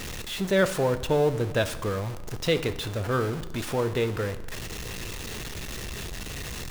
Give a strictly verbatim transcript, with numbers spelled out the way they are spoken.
She therefore told the deaf girl to take it to the herd before daybreak.